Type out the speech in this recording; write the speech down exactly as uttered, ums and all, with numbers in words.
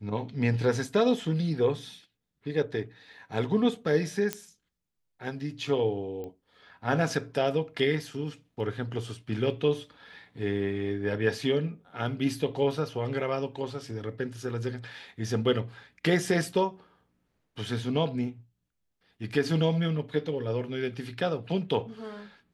¿no? Mientras Estados Unidos, fíjate, algunos países han dicho, han aceptado que sus, por ejemplo, sus pilotos eh, de aviación han visto cosas o han grabado cosas y de repente se las dejan y dicen, bueno, ¿qué es esto? Pues es un ovni. ¿Y qué es un ovni? Un objeto volador no identificado, punto. Ujú.